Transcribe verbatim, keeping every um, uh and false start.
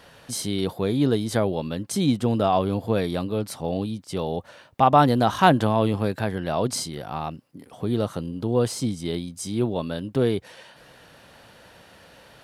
一起回忆了一下我们记忆中的奥运会。杨哥从一九八八年的汉城奥运会开始聊起啊，回忆了很多细节，以及我们对